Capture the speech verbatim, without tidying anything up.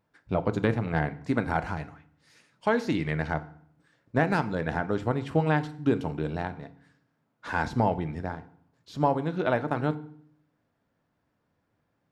เราก็จะได้ทำงานที่มันท้าทายหน่อยข้อที่สี่เนี่ยนะครับแนะนำเลยนะฮะโดยเฉพาะในช่วงแรกเดือนสองเดือนแรกเนี่ยหา small win ให้ได้ small win ก็คืออะไรก็ตามที่